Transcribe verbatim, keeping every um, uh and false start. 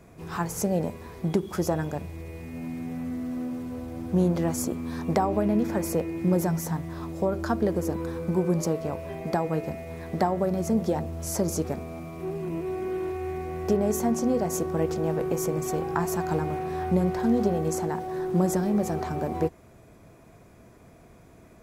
हारसिङैनो दुखु जानांगोन मीन राशि दावबायनायनि फारसे मोजां सान हरखाब लोगोजों गुबुन जायगायाव दावबायगोन दावबायनायजों गियान सोरजिगोन दिनै सानसेनि राशि फरायथिनायाबो एसेनोसै आसा खालामो नोंथांनि दिनैनि साना मोजाङै मोजां थांगोन।